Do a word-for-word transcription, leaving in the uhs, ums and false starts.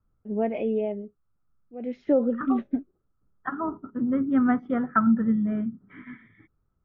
ولا ايام ولا الشغل. اهو اهو الدنيا ماشية الحمد لله.